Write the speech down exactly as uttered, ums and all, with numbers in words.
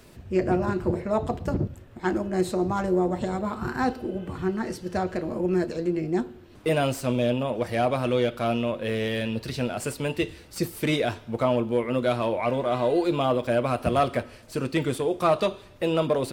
iyo dhalaanka wax loo qabto waxaan ognahay Soomaaliya waa waxyaabaha aan aad ugu baahanahay isbitaalkan waa uga mahad celinaynaa inaan sameeyno waxyaabaha loo yaqaano ee nutritional assessment si free ah bukaan walba oo cunug ah oo caruur ah oo u imaado qaybaha talaalka si routiinkiisa u qaato in number